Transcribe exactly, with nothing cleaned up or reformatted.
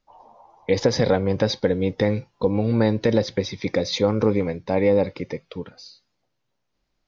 Estas herramientas permiten comúnmente la especificación rudimentaria de arquitecturas.